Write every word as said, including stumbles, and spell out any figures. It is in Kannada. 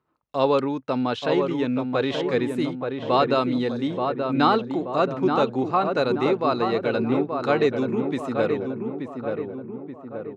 ಅವರು ತಮ್ಮ ಶೈಲಿಯನ್ನು ಪರಿಷ್ಕರಿಸಿ ಬಾದಾಮಿಯಲ್ಲಿ ನಾಲ್ಕು ಅದ್ಭುತ ಗುಹಾಂತರ ದೇವಾಲಯಗಳನ್ನು ಕಡೆದು ರೂಪಿಸಿದರು.